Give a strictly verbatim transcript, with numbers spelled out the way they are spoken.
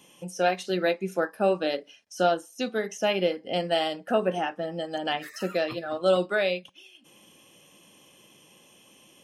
And so actually right before COVID. So I was super excited, and then COVID happened, and then I took a, you know, a little break.